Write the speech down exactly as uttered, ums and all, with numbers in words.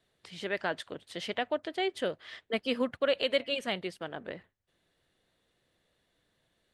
হিসেবে কাজ করছে, সেটা করতে চাইছো? নাকি হুট করে এদেরকেই সায়েন্টিস্ট বানাবে?